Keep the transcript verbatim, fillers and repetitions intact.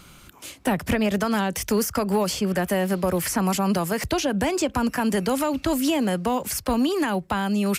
Tak, premier Donald Tusk ogłosił datę wyborów samorządowych. To, że będzie pan kandydował, to wiemy, bo wspominał pan już